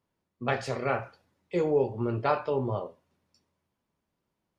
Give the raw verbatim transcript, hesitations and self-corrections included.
Vaig errat: heu augmentat el mal.